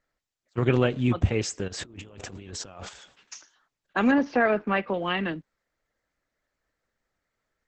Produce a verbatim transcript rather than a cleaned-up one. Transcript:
We're going to let you pace this. Who would you like to lead us off? I'm going to start with Michael Wyman.